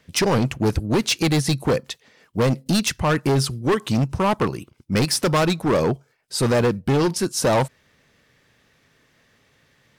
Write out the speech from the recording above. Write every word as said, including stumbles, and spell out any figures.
joint with which it is equipped, when each part is working properly, makes the body grow so that it builds itself